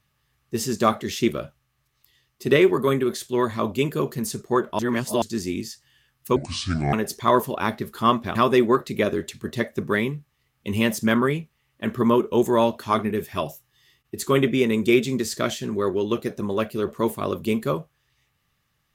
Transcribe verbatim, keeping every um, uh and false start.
This is Doctor Shiva. Today we're going to explore how ginkgo can support Alzheimer's disease, focusing on its powerful active compounds, how they work together to protect the brain, enhance memory, and promote overall cognitive health. It's going to be an engaging discussion where we'll look at the molecular profile of ginkgo,